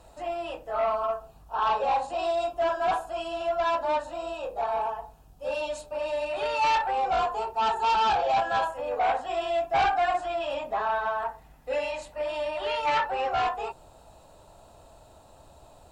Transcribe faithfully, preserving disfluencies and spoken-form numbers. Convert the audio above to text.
Жито, а я жито носила до жида, ти ж пило, ти казав, я носила жито до жида, ти ж пило, ти